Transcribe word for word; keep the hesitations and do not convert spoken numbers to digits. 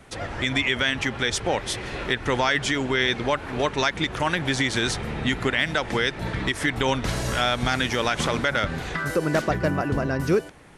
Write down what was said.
In the event you play sports, it provides you with what, what likely chronic diseases you could end up with if you don't uh, manage your lifestyle better. Untuk mendapatkan maklumat lanjut,